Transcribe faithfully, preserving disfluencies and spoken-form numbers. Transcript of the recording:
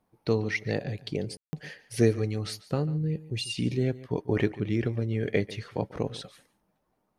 Должное агентству за его неустанные усилия по урегулированию этих вопросов.